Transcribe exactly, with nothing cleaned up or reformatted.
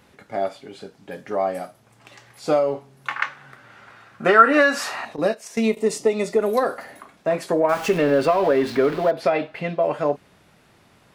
capacitors that, that dry up. So there it is. Let's see if this thing is going to work. Thanks for watching, and as always, go to the website pinball help.